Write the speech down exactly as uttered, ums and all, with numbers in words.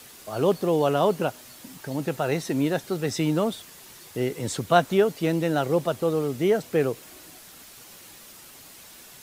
al otro o a la otra. ¿Cómo te parece? Mira, estos vecinos eh, en su patio tienden la ropa todos los días, pero